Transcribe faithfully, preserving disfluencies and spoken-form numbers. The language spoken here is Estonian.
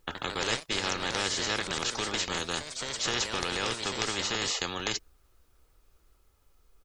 aga Leppihalme pääses järgnevas kurvis mööda. Seespool oli auto kurvi sees ja mul lihtsalt